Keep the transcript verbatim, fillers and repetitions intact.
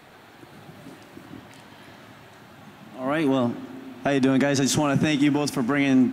All right, well, how you doing, guys? I just want to thank you both for bringing